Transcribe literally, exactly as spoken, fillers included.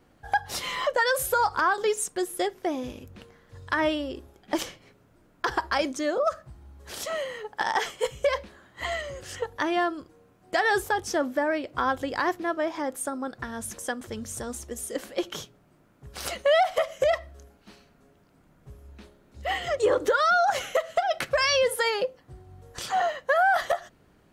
That is so oddly specific. I... I do? I am... Um, that is such a very oddly... I've never had someone ask something so specific. You do? Crazy!